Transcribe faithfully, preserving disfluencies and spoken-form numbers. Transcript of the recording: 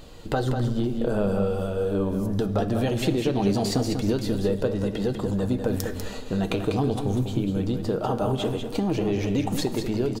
Pas oublier euh, de, bah, de vérifier déjà dans les anciens épisodes si vous n'avez pas des épisodes que vous n'avez pas vus. Il y en a quelques-uns d'entre vous qui me dites « Ah bah oui, tiens, je découvre cet épisode ».